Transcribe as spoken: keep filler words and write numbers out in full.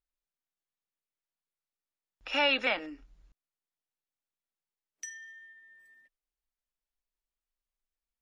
cave in,